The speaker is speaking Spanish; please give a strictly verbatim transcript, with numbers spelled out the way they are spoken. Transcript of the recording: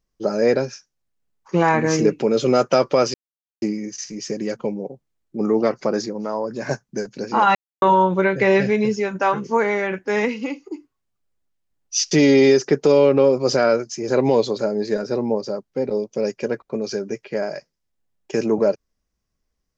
laderas. Claro. Y si y... le pones una tapa así, sí, sí sería como un lugar parecido a una olla de presión. Ay, no, pero qué definición tan fuerte. Sí, es que todo no, o sea, sí es hermoso, o sea, mi ciudad es hermosa, pero, pero hay que reconocer de que hay, que es lugar.